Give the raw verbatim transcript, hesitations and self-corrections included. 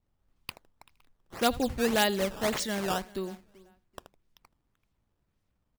Seƒoƒo la le fesre la to.